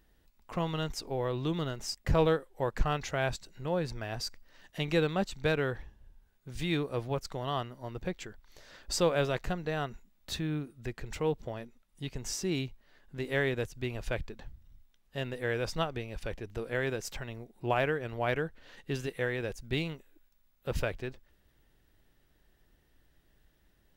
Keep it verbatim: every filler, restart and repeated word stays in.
chrominance or luminance color or contrast noise mask and get a much better view of what's going on on the picture. So as I come down to the control point, you can see the area that's being affected and the area that's not being affected. The area that's turning lighter and whiter is the area that's being affected,